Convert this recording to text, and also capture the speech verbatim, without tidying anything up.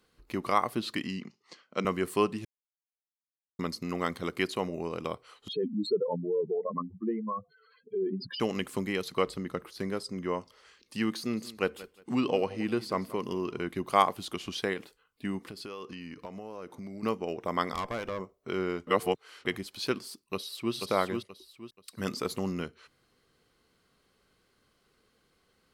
geografiske i, at når vi har fået de her, man sådan nogle gange kalder ghettoområder, eller socialt udsatte områder, hvor der er mange problemer, øh, integrationen ikke fungerer så godt, som vi godt kunne tænke os, den gjorde, de er jo ikke sådan spredt ud over hele samfundet, øh, geografisk og socialt. De er jo placeret i områder i kommuner, hvor der er mange arbejdere, øh, hvor der er specielt ressourcestærke, mens der er sådan nogle... Øh,